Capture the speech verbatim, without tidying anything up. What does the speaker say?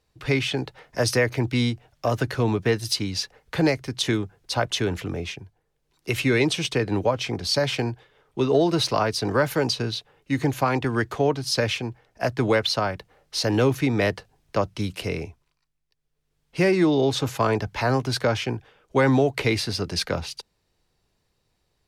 patient as there can be other comorbidities connected to type two inflammation. If you're interested in watching the session with all the slides and references, you can find a recorded session at the website sanofi med dot d k. Here you'll also find a panel discussion where more cases are discussed.